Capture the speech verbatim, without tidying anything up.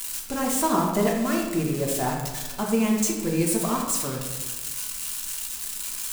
but I thought that it might be the effect of the antiquities of Oxford.